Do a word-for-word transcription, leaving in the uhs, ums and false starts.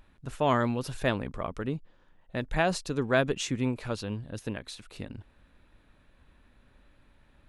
The farm was a family property, and passed to the rabbit-shooting cousin as the next of kin.